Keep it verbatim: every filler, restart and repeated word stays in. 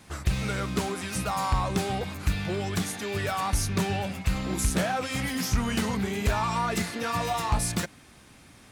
Невдовзі стало повністю ясно, усе вирішую не я, а їхня ласка.